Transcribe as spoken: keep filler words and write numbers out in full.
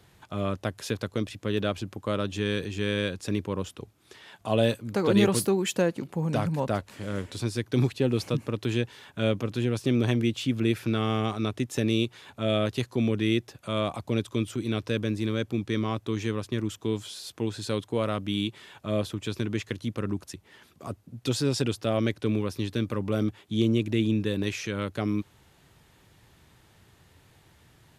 tak se v takovém případě dá předpokládat, že, že ceny porostou. Ale tak oni rostou pod... už teď u pohonných hmot. Tak, tak, to jsem se k tomu chtěl dostat, protože, protože vlastně mnohem větší vliv na, na ty ceny těch komodit a konec konců i na té benzínové pumpě má to, že vlastně Rusko spolu se Saudskou Arábií v současné době škrtí produkci. A to se zase dostáváme k tomu vlastně, že ten problém je někde jinde, než kam